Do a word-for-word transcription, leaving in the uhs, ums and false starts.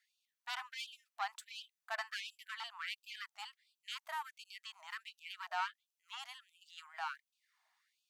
பெரும்பேயின் பஞ்ச்வேல் கடந்த ஐந்துகளில் மழைக்காலத்தில் நேத்ராவதி நதி நிரம்பி வழிவதால் நீரில் மூழ்கியுள்ளார்.